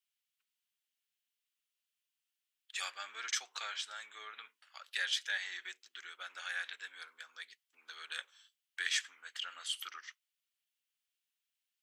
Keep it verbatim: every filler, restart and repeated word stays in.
Ya ben böyle çok karşıdan gördüm. Ha- Gerçekten heybetli duruyor. Ben de hayal edemiyorum yanına gittiğinde böyle beş bin metre nasıl durur.